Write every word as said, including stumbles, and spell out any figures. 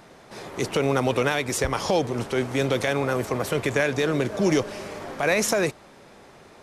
Esto en una motonave que se llama Hope, lo estoy viendo acá en una información que trae el diario El Mercurio. Para esa